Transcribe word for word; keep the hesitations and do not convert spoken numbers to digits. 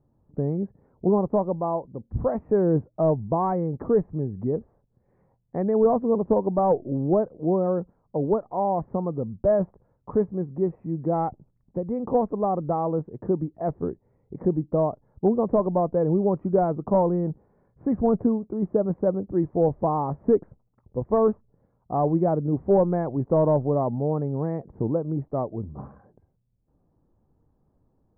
things. We're going to talk about the pressures of buying Christmas gifts. And then we're also going to talk about what were or what are some of the best Christmas gifts you got that didn't cost a lot of dollars. It could be effort. It could be thought. But we're going to talk about that, and we want you guys to call in six one two, three seven seven, three four five six. But first, uh, we got a new format. We start off with our morning rant, so let me start with mine.